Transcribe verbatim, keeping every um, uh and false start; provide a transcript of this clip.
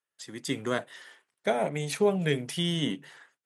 ชีวิตจริงด้วย ก็มีช่วงหนึ่งที่